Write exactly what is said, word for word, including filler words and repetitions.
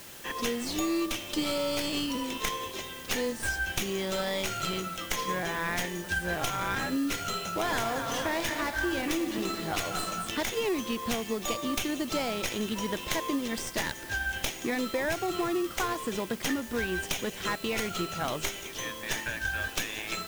Every day just feel like it drags on. Well, try Happy Energy Pills. Happy Energy Pills will get you through the day and give you the pep in your step. Your unbearable morning classes will become a breeze with Happy Energy Pills.